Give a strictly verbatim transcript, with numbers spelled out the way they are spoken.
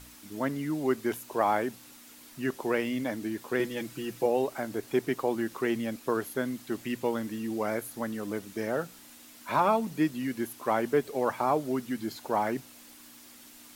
when you would describe Ukraine and the Ukrainian people and the typical Ukrainian person to people in the U S when you lived there, how did you describe it, or how would you describe